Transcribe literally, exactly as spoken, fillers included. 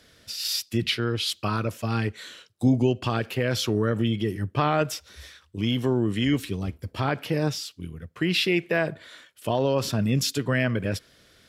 Stitcher, Spotify, Google Podcasts, or wherever you get your pods. Leave a review if you like the podcast. We would appreciate that. Follow us on Instagram at S